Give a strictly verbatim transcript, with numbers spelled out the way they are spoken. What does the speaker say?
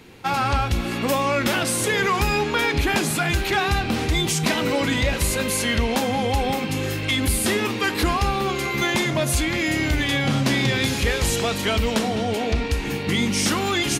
Voljna si rume ke zajkan, inch kan vurjesem si rum, im sir të kon i macir, jemi e nkes pat kanum, inch u inch